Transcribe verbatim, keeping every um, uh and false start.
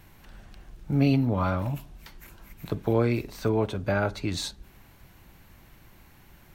Meanwhile, the boy thought about his